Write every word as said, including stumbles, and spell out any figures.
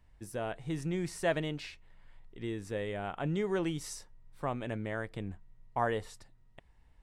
is uh, his new seven inch. It is a uh, a new release from an American artist.